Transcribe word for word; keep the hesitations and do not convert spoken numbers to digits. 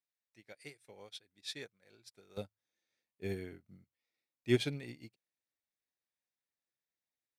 stikker af for os, at vi ser den alle steder. Øh, det er jo sådan,